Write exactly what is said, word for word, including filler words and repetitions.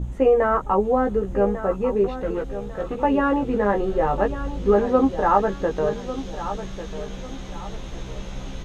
सेना औवादुर्गं पर्यवेष्टयत् कतिपयानि दिनानि यावत् द्वन्द्वं प्रावर्तत।